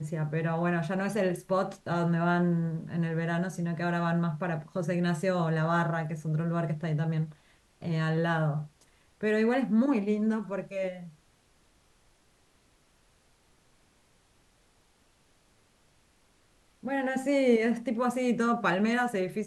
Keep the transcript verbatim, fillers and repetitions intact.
pero bueno, ya no es el spot a donde van en el verano, sino que ahora van más para José Ignacio o La Barra, que es otro lugar que está ahí también eh, al lado. Pero igual es muy lindo porque bueno, no, sí, es tipo así, todo palmeras, edificios